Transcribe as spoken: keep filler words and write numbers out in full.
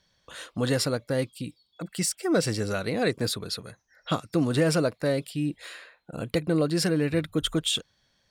मुझे ऐसा लगता है कि अब किसके मैसेजेस आ रहे हैं यार इतने सुबह-सुबह? हाँ, तो मुझे ऐसा लगता है कि अ, टेक्नोलॉजी से रिलेटेड कुछ-कुछ